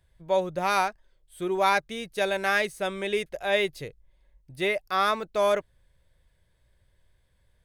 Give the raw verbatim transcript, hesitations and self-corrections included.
बहुधा शुरुआती चलनाइ सम्मिलित अछि, जे आमतौर